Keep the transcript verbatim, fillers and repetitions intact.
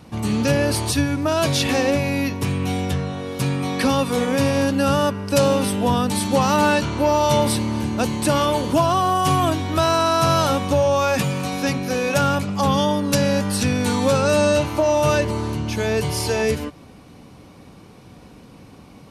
There's too much hate covering up those once white walls. I don't want my boy think that I'm only to avoid. Tread safe.